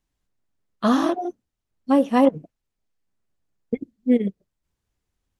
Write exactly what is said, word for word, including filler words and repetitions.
ああ、はいはい。うん。